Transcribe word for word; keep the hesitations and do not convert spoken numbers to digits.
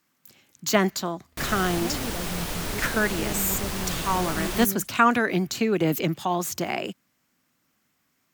gentle, kind, courteous, tolerant. This was counterintuitive in Paul's day.